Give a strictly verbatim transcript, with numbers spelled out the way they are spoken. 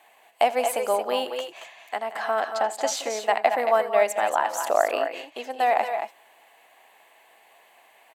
every single week, and I can't just assume that everyone knows my life story, even though I